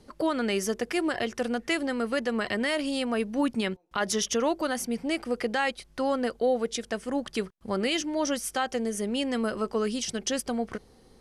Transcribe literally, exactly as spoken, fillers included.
Переконаний, за такими альтернативними видами енергії майбутнє. Адже щороку на смітник викидають тонни овочів та фруктів. Вони ж можуть стати незамінними в екологічно чистому процесі.